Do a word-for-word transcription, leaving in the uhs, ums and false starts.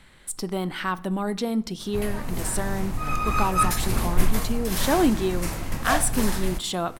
to then have the margin to hear and discern what God is actually calling you to and showing you, asking you to show up